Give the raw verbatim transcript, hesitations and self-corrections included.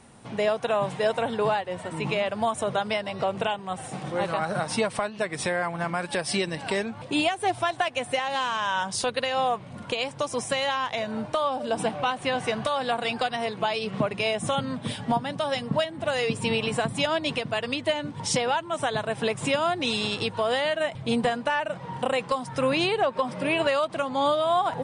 de otros de otros lugares, así que hermoso también encontrarnos. Bueno, acá. Hacía falta que se haga una marcha así en Esquel. Y hace falta que se haga, yo creo que esto suceda en todos los espacios y en todos los rincones del país, porque son momentos de encuentro, de visibilización y que permiten llevarnos a la reflexión y, y poder intentar reconstruir o construir de otro modo